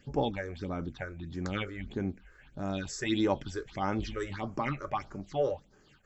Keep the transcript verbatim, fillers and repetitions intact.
football games that I've attended, you know, you can uh, see the opposite fans, you know, you have banter back and forth.